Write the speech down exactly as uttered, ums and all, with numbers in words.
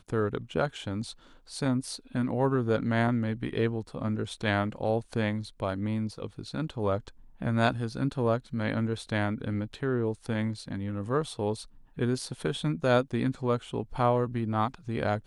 third objections, since, in order that man may be able to understand all things by means of his intellect, and that his intellect may understand immaterial things and universals, it is sufficient that the intellectual power be not the act